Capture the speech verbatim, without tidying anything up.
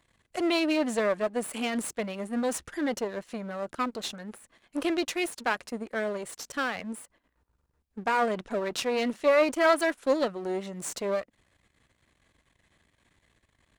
It may be observed that this hand-spinning is the most primitive of female accomplishments, and can be traced back to the earliest times. Ballad poetry and fairy tales are full of allusions to it.